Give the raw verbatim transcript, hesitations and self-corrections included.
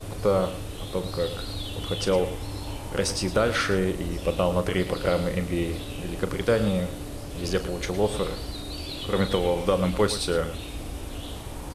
о том, как он хотел расти дальше и подал на три программы эм би эй в Великобритании, везде получил оффер. Кроме того, в данном посте